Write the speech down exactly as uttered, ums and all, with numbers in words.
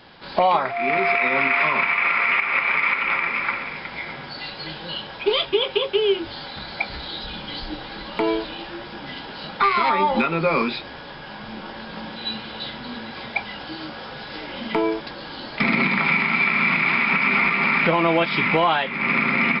R. Is and on. Sorry, none of those. Don't know what she bought.